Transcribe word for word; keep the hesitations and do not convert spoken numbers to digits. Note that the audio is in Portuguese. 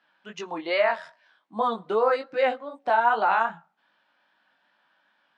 de mulher, mandou ir perguntar lá.